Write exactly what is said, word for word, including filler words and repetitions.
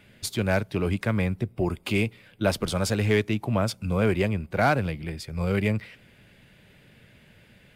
cuestionar teológicamente por qué las personas L G B T I Q más no deberían entrar en la iglesia, no deberían